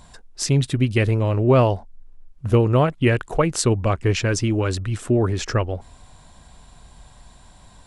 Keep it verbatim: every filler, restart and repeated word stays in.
seems to be getting on well, though not yet quite so buckish as he was before his trouble.